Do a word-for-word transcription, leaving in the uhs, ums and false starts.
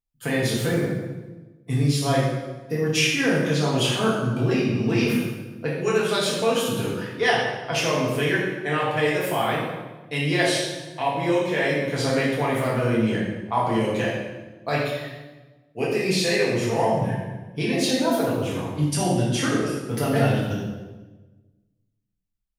fans of Fame. And he's like, they were cheering because I was hurt and bleeding, leaving. Like, what was I supposed to do? Yeah, I showed him the figure, and I'll pay the fine. And yes, I'll be okay because I make twenty-five million dollars a year. I'll be okay. Like, what did he say that was wrong there? He didn't say nothing that was wrong. He told the truth, but sometimes the